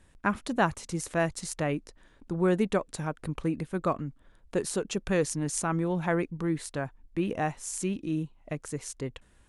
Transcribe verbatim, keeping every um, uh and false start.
After that, it is fair to state, the worthy doctor had completely forgotten that such a person as Samuel Herrick Brewster, B S C E, existed.